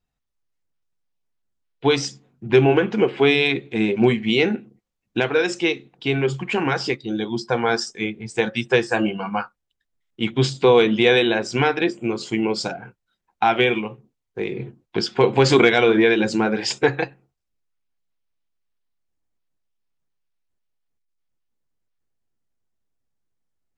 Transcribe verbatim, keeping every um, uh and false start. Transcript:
Pues de momento me fue eh, muy bien. La verdad es que quien lo escucha más y a quien le gusta más eh, este artista es a mi mamá. Y justo el Día de las Madres nos fuimos a, a verlo. Eh, pues fue, fue su regalo de Día de las Madres.